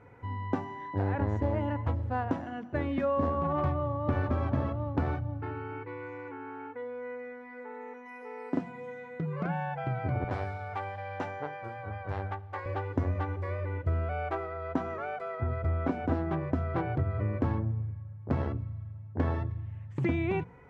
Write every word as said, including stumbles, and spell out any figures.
para hacerte falta yo. Si